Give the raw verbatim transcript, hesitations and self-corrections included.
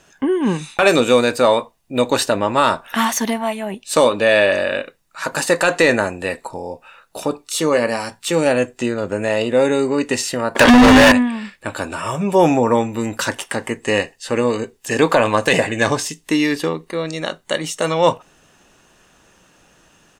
うん。彼の情熱は残したまま。ああ、それは良い。そう。で、博士課程なんで、こう、こっちをやれ、あっちをやれっていうのでね、いろいろ動いてしまったことで、なんか何本も論文書きかけて、それをゼロからまたやり直しっていう状況になったりしたのを、